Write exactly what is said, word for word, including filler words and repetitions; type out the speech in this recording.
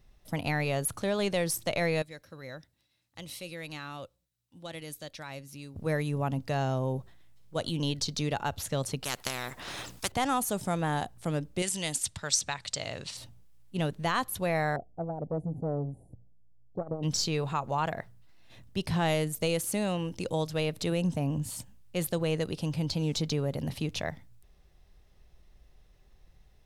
different areas. Clearly, there's the area of your career and figuring out what it is that drives you, where you want to go, what you need to do to upskill to get there. But then also from a from a business perspective, you know, that's where a lot of businesses get into hot water, because they assume the old way of doing things is the way that we can continue to do it in the future.